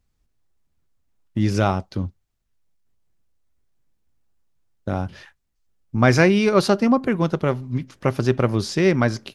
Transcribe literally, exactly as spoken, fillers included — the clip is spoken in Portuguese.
Exato, tá. Mas aí eu só tenho uma pergunta para para fazer para você, mas que